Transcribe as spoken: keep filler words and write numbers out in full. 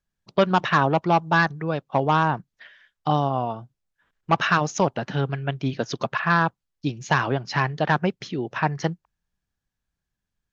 ต้นมะพร้าวรอบๆบ้านด้วยเพราะว่าเออมะพร้าวสดอ่ะเธอมันมันดีกับสุขภาพหญิงสาวอย่างฉันจะทำให้ผิวพรรณฉัน